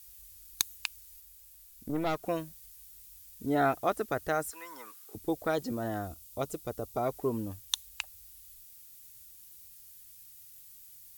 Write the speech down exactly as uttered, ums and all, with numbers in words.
Nnwumako, nea ɔte pata ase no nyim opoku agyeman a ɔte patapaa krom no.